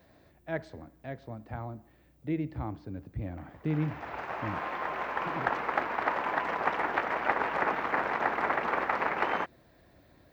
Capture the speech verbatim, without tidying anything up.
Excellent, excellent talent. Dee Dee Thompson at the piano. Dee Dee.